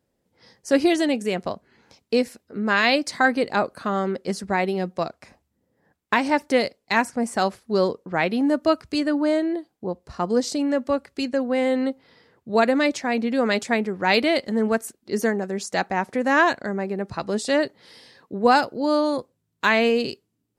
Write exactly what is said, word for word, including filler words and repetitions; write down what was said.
So here's an example. If my target outcome is writing a book, I have to ask myself, will writing the book be the win? Will publishing the book be the win? What am I trying to do? Am I trying to write it? And then what's, is there another step after that? Or am I going to publish it? What will I